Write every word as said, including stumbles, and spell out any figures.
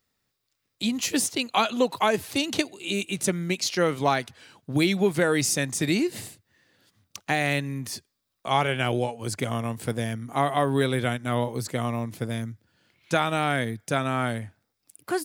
Interesting. I, look, I think it, it it's a mixture of like we were very sensitive and I don't know what was going on for them. I, I really don't know what was going on for them. Dunno, dunno. Because